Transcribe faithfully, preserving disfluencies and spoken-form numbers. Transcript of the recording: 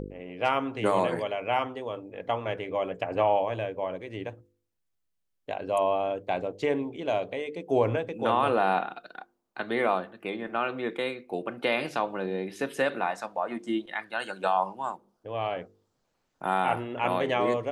Ram thì Rồi. gọi là ram, nhưng mà trong này thì gọi là chả giò hay là gọi là cái gì đó, chả giò chả giò chiên, ý là cái cái cuộn đó, cái cuộn Nó là anh biết rồi, nó kiểu như nó giống như cái củ bánh tráng xong rồi xếp xếp lại xong bỏ vô chiên ăn cho nó giòn giòn đúng không? Đúng rồi. À, ăn ăn rồi, với nhau biết.